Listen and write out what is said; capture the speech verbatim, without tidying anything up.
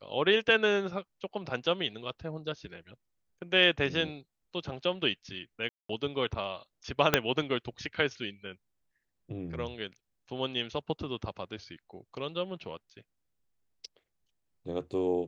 어릴 때는 사, 조금 단점이 있는 것 같아, 혼자 지내면. 근데 대신 음. 또 장점도 있지. 내가 모든 걸 다, 집안의 모든 걸 독식할 수 있는 음. 그런 게 부모님 서포트도 다 받을 수 있고 그런 점은 좋았지. 내가 또